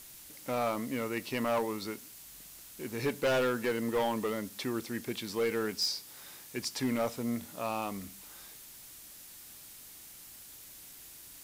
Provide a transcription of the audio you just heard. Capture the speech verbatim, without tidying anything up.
Um, you know, they came out, what was it, the hit batter, get him going, but then two or three pitches later, it's it's two nothing. Um,